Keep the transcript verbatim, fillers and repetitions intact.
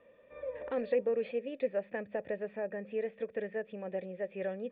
Andrzej Borusiewicz, zastępca prezesa Agencji Restrukturyzacji i Modernizacji Rolnictwa.